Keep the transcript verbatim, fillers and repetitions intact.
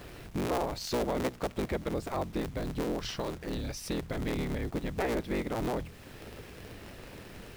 Na, szóval mit kaptunk ebben az update-ben gyorsan, és szépen végigmegyünk. Ugye bejött végre a nagy